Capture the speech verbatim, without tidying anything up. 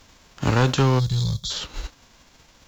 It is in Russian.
радио релакс